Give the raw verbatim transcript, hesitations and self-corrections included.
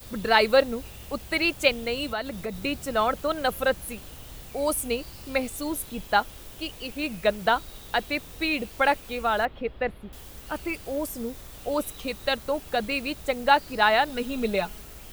Driver ਨੂੰ ਉੱਤਰੀ ਚੇਨਈ ਵੱਲ ਗੱਡੀ ਚਲਾਉਣ ਤੋਂ ਨਫ਼ਰਤ ਸੀ। ਉਸ ਨੇ ਮਹਿਸੂਸ ਕੀਤਾ ਕਿ ਇਹ ਗੰਦਾ ਅਤੇ ਭੀੜ ਭੜੱਕੇ ਵਾਲਾ ਖੇਤਰ ਸੀ ਅਤੇ ਉਸ ਨੂੰ ਉਸ ਖੇਤਰ ਤੋਂ ਕਦੇ ਵੀ ਚੰਗਾ ਕਿਰਾਇਆ ਨਹੀਂ ਮਿਲਿਆ।